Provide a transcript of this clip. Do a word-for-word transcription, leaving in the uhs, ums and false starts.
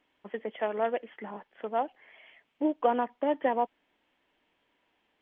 mühafizəkarlar və islahatçılar bu qanadda cavab